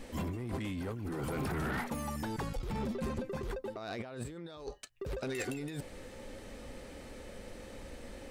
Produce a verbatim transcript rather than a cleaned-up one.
You may be younger than her. Alright, I gotta zoom though. I need to...